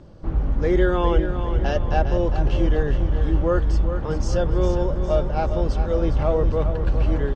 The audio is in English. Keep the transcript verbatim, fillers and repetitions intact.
Later on, Later on at Apple at Computer, Apple Computer, he worked on several of Apple's early PowerBook computers.